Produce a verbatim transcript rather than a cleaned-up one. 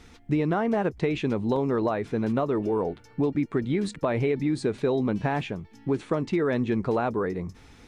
The anime adaptation of Loner Life in Another World will be produced by Hayabusa Film and Passion, with Frontier Engine collaborating.